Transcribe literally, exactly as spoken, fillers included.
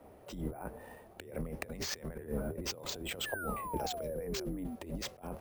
attiva per mettere insieme le risorse di ciascuno e la sovrintendenza mette gli spazi